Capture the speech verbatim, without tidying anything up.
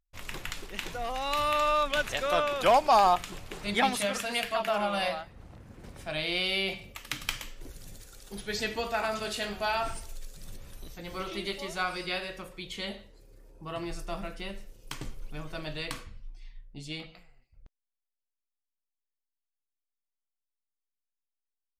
Je to, let's je go. Je to doma. Ty píče, se mě potahali. Free. Úspěšně potahám do čempa. Teď budou ty děti závidět, je to v píči. Budou mě za to hrotit. Vyhoďte mi dick. G G.